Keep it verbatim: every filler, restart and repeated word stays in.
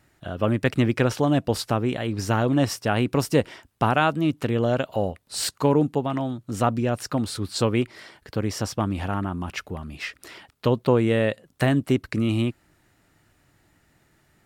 veľmi pekne vykreslené postavy a ich vzájomné vzťahy. Proste parádny thriller o skorumpovanom zabijackom sudcovi, ktorý sa s vami hrá na mačku a myš. Toto je ten typ knihy,